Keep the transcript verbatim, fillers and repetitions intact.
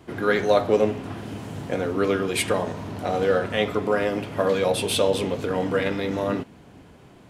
Great luck with them, and they're really, really strong. Uh, they're an Anchor brand. Harley also sells them with their own brand name on.